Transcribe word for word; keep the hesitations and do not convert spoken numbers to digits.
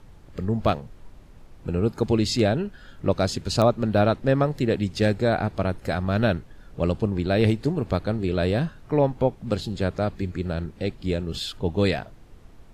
penumpang. Menurut kepolisian, lokasi pesawat mendarat memang tidak dijaga aparat keamanan, walaupun wilayah itu merupakan wilayah kelompok bersenjata pimpinan Egyanus Kogoya.